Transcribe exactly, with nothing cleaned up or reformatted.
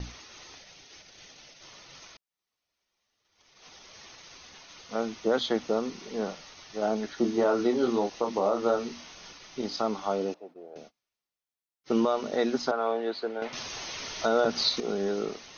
Evet, gerçekten ya, yani şu geldiğimiz nokta bazen insan hayret ediyor ya. Bundan elli sene öncesini, evet,